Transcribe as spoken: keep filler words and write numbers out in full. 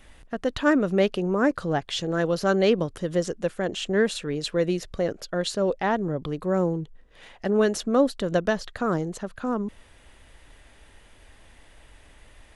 At the time of making my collection, I was unable to visit the French nurseries where these plants are so admirably grown, and whence most of the best kinds have come.